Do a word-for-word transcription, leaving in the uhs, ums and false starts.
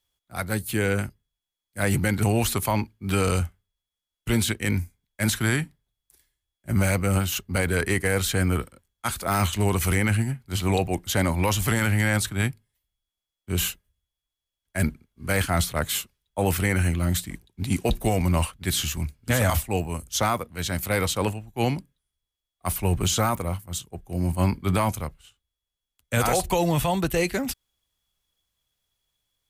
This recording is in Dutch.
Ja, dat je, ja, je bent de hoogste van de prinsen in Enschede. En we hebben bij de E K R zijn er acht aangesloten verenigingen. Dus er lopen ook, zijn ook losse verenigingen in Enschede. Dus, en wij gaan straks alle verenigingen langs die, die opkomen nog dit seizoen. Dus ja, ja. afgelopen zaterdag, wij zijn vrijdag zelf opgekomen. Afgelopen zaterdag was het opkomen van de daaltrappers. En het Naast, opkomen van betekent?